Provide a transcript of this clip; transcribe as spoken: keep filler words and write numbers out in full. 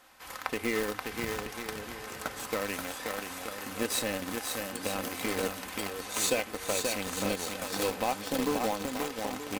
to here, to here, to here, starting, starting, starting this end, this end, down to here, here, sacrificing the middle. So box number one,